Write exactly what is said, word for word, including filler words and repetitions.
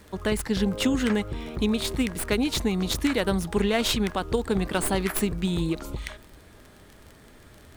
алтайской жемчужины и мечты, бесконечные мечты рядом с бурлящими потоками красавицы Бии.